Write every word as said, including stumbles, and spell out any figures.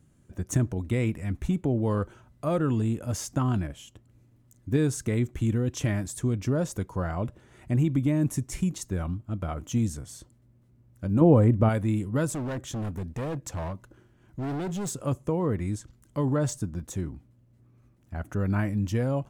the temple gate, and people were utterly astonished. This gave Peter a chance to address the crowd, and he began to teach them about Jesus. Annoyed by the resurrection of the dead talk, religious authorities arrested the two. After a night in jail,